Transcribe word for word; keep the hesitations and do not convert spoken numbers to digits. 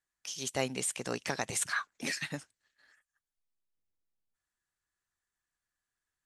聞きたいんですけど、いかがですか？